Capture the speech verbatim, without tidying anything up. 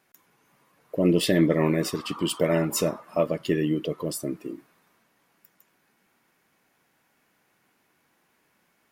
Quando sembra non esserci più speranza, Ava chiede aiuto a Konstantin.